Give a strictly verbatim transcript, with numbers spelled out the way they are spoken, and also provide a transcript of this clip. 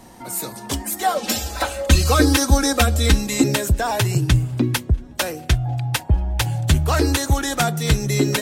Let's go. Chikondi kuli batindi ne starting. Hey. Chikondi kuli batindi.